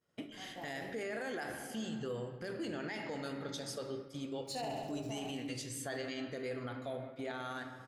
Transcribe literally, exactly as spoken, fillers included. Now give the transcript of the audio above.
eh, per l'affido, per cui non è come un processo adottivo certo, in cui certo. devi necessariamente avere una coppia